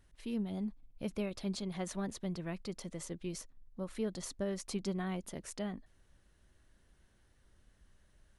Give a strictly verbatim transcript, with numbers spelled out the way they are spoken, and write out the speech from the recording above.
Few men, if their attention has once been directed to this abuse, will feel disposed to deny its extent.